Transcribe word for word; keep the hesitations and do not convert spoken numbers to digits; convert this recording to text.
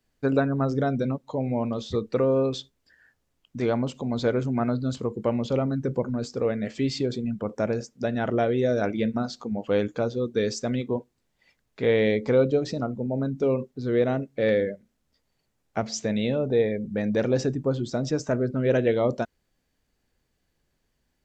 el daño más grande, ¿no? Como nosotros, digamos, como seres humanos nos preocupamos solamente por nuestro beneficio, sin importar es dañar la vida de alguien más, como fue el caso de este amigo, que creo yo si en algún momento se hubieran eh, abstenido de venderle ese tipo de sustancias, tal vez no hubiera llegado tan...